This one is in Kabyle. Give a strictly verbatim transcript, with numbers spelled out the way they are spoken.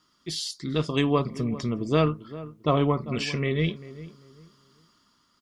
Is tella tɣiwant n tnebdar, taɣiwant n ccmini.